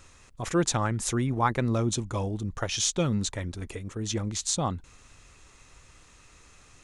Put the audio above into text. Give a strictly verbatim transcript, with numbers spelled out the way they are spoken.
After a time, three wagon loads of gold and precious stones came to the king for his youngest son.